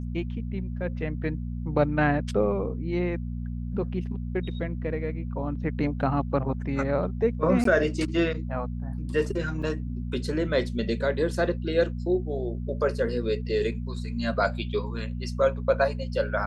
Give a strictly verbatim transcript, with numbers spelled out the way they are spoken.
एक ही टीम का चैंपियन बनना है, तो ये तो किस्मत पे डिपेंड करेगा कि कौन सी टीम कहाँ पर होती हाँ, है, और देखते बहुत हैं सारी कि चीजें क्या होता है। जैसे हमने पिछले मैच में देखा, ढेर सारे प्लेयर खूब ऊ- ऊपर चढ़े हुए थे, रिंकू सिंह या बाकी जो हुए। इस बार तो पता ही नहीं चल रहा।